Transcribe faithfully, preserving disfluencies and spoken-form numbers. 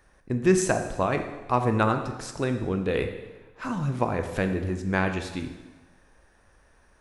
In this sad plight, Avenant exclaimed one day, "How have I offended his Majesty?"